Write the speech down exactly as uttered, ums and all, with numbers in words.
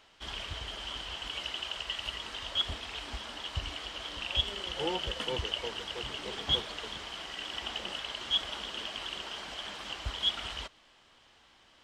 Okay, okay, okay, okay, okay, okay.